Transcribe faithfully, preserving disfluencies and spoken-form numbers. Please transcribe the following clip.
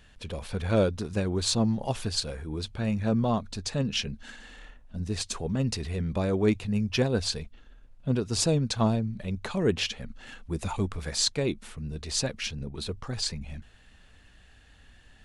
Didov had heard that there was some officer who was paying her marked attention, and this tormented him by awakening jealousy, and at the same time encouraged him with the hope of escape from the deception that was oppressing him.